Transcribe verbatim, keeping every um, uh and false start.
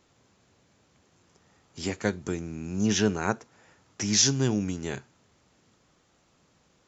я как бы не женат ты жены у меня